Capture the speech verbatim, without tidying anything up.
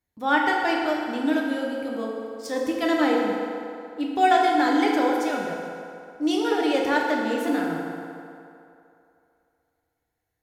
Water pipe നിങ്ങൾ ഉപയോഗിക്കുമ്പോൾ ശ്രദ്ധിക്കണമായിരുന്നു. ഇപ്പോൾ അതിൽ നല്ല ചോർച്ചയുണ്ട്. നിങ്ങൾ ഒരു യഥാർത്ഥ മേസൺ ആണോ?